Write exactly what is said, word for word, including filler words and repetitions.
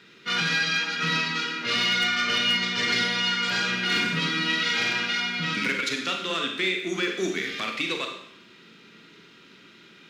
Representando al P V V, partido...